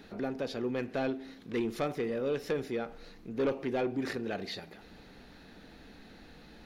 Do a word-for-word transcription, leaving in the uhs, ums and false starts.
planta de salud mental de infancia y adolescencia del Hospital Virgen de la Risaca.